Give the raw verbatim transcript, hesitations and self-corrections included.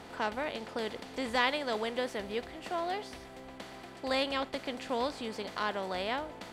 cover include designing the windows and view controllers, laying out the controls using auto layout,